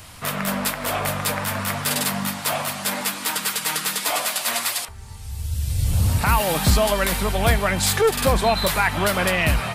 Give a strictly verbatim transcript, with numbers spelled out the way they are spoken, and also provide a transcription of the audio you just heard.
Powell accelerating through the lane, running scoop, goes off the back rim and in.